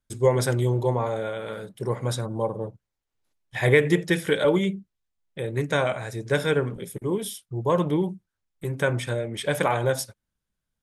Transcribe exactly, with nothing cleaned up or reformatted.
اسبوع مثلا يوم جمعه تروح مثلا مره. الحاجات دي بتفرق قوي، ان انت هتدخر فلوس، وبرضو انت مش ه- مش قافل على نفسك.